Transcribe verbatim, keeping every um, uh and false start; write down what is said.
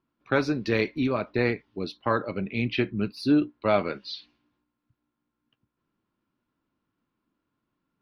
Present-day Iwate was part of an ancient Mutsu province.